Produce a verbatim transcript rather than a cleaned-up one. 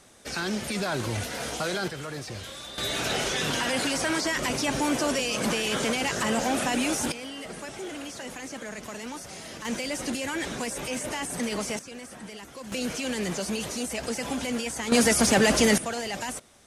Anne Hidalgo. Adelante, Florencia. A ver, Julio, estamos ya aquí a punto de, de tener a Laurent Fabius. Él fue primer ministro de Francia, pero recordemos, ante él estuvieron pues estas negociaciones de la COP veintiuno en el dos mil quince. Hoy se cumplen diez años, de esto se habló aquí en el Foro de la Paz.